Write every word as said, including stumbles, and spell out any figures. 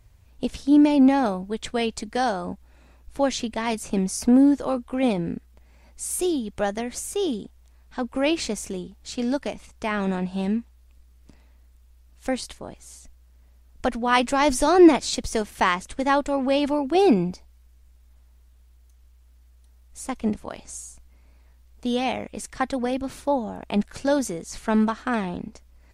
if he may know which way to go, for she guides him smooth or grim. See, brother, see, how graciously she looketh down on him. First Voice. But why drives on that ship so fast, without or wave or wind? Second Voice. The air is cut away before, and closes from behind.